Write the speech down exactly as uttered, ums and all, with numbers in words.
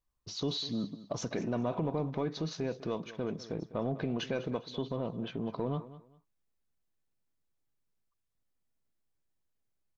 الصوص اصلا لما اكل مكرونه بوايت صوص هي بتبقى مشكله بالنسبه لي، فممكن المشكله تبقى في الصوص مثلا مش في المكرونه.